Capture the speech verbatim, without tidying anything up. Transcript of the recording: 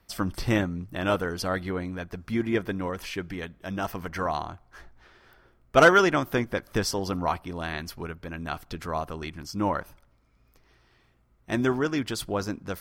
from Tim and others arguing that the beauty of the North should be a, enough of a draw. But I really don't think that thistles and rocky lands would have been enough to draw the legions north. And there really just wasn't the